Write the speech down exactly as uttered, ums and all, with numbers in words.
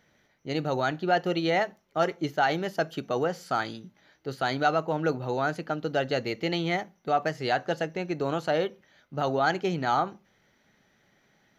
यानी भगवान की बात हो रही है, और ईसाई में सब छिपा हुआ है साईं। तो साईं बाबा को हम लोग भगवान से कम तो दर्जा देते नहीं हैं। तो आप ऐसे याद कर सकते हैं कि दोनों साइड भगवान के ही नाम